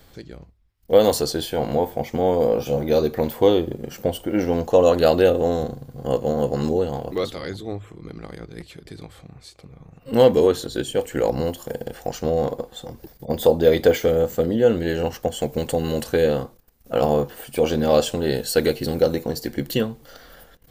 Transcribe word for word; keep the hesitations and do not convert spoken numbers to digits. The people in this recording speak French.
Fait gaffe. Ouais, non, ça c'est sûr. Moi, franchement, euh, j'ai regardé plein de fois et je pense que je vais encore le regarder avant, avant, avant de mourir, hein, on va pas Bah, se t'as mentir. raison, faut même la regarder avec euh, tes enfants, hein, si t'en as. Ouais, bah ouais, ça c'est sûr, tu leur montres et franchement, euh, c'est un- une sorte d'héritage fa- familial, mais les gens, je pense, sont contents de montrer euh, à leur euh, future génération les sagas qu'ils ont gardées quand ils étaient plus petits, hein.